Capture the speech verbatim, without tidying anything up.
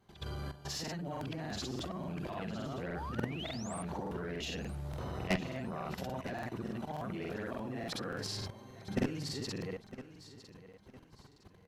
Sanborn Gas was owned by another, the Enron Corporation, and Enron fought back with an army of their own experts. They insisted it.